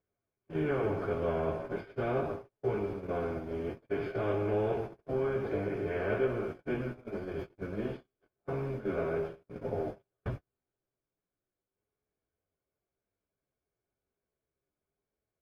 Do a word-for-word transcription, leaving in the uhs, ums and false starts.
Geographischer und magnetischer Nordpol der Erde befinden sich nicht am gleichen Ort.